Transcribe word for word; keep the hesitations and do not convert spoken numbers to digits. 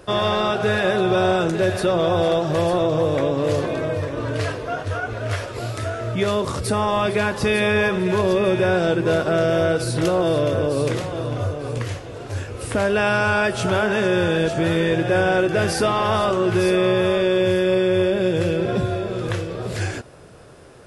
دل بند تا yok taqətim bu dərdə əsla Fələk məni bir dərdə saldı